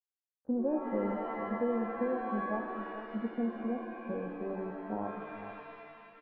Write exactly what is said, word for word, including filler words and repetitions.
Conversely, during cool conduction, it becomes necessary to release gas.